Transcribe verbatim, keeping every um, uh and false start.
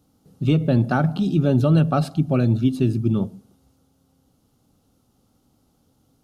Dwie pętarki i wędzone paski polędwicy z gnu.